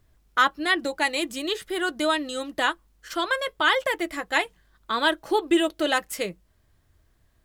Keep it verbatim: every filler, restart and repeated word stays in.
আপনার দোকানে জিনিস ফেরত দেওয়ার নিয়মটা সমানে পাল্টাতে থাকায় আমার খুব বিরক্ত লাগছে।